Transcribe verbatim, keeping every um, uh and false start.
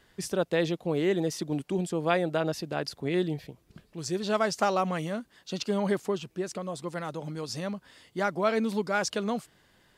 Estratégia com ele nesse segundo turno, o senhor vai andar nas cidades com ele, enfim? Inclusive já vai estar lá amanhã, a gente ganhou um reforço de peso, que é o nosso governador Romeu Zema, e agora nos lugares que ele não